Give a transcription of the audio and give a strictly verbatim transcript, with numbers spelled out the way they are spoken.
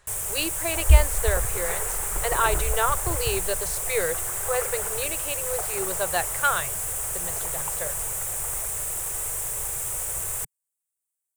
We prayed against their appearance, and I do not believe that the spirit who has been communicating with you was of that kind, said Mister Dempster.